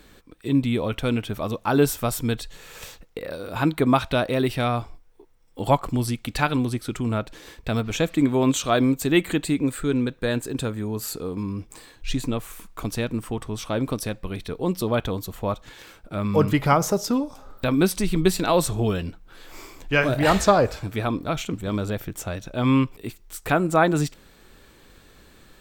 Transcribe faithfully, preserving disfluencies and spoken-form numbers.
Indie, Alternative, also alles, was mit äh, handgemachter, ehrlicher Rockmusik, Gitarrenmusik zu tun hat. Damit beschäftigen wir uns, schreiben C D-Kritiken, führen mit Bands Interviews, ähm, schießen auf Konzerten Fotos, schreiben Konzertberichte und so weiter und so fort. Ähm, und wie kam es dazu? Da müsste ich ein bisschen ausholen. Ja, wir haben Zeit. Wir haben, ja stimmt, wir haben ja sehr viel Zeit. Ähm, es kann sein, dass ich